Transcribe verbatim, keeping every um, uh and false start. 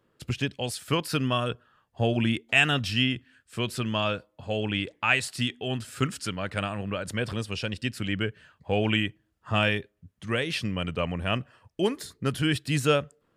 Es besteht aus vierzehn mal Holy Energy, vierzehn mal Holy Iced Tea und fünfzehn mal, keine Ahnung, warum da eins mehr drin ist, wahrscheinlich dir zuliebe, Holy Hydration, meine Damen und Herren. Und natürlich dieser